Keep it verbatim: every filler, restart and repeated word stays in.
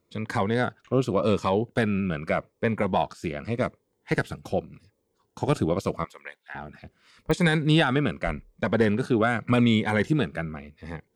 จนเขาเนี่ยเขารู้สึกว่าเออเขาเป็นเหมือนกับเป็นกระบอกเสียงให้กับให้กับสังคมเขาก็ถือว่าประสบความสำเร็จแล้วนะฮะเพราะฉะนั้นนิยามไม่เหมือนกันแต่ประเด็นก็คือว่ามันมีอะไรที่เหมือนกันไหมนะฮะ